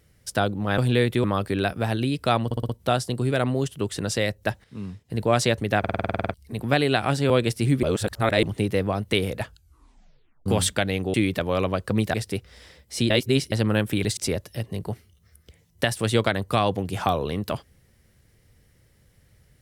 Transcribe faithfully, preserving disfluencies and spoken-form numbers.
Sitä maailmoihin löytyy omaa kyllä vähän liikaa, mutta, mutta taas niin kuin hyvänä muistutuksena se, että mm. niin kuin asiat, mitä niin kuin välillä asia on oikeasti hyviä, mutta niitä ei vaan tehdä. Mm. Koska niin kuin, syytä voi olla vaikka mitä. Siinä on semmoinen fiilis, että, että niin kuin, tästä voisi jokainen kaupunkihallinto